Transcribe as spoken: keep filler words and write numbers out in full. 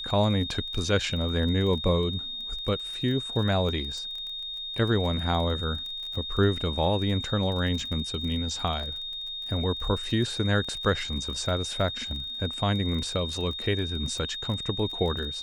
colony took possession of their new abode with but few formalities. Everyone, however, approved of all the internal arrangements of Nina's hive, and were profuse in their expressions of satisfaction at finding themselves located in such comfortable quarters.